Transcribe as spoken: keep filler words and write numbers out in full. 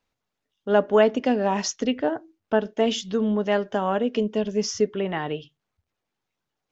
La poètica gàstrica parteix d'un model teòric interdisciplinari.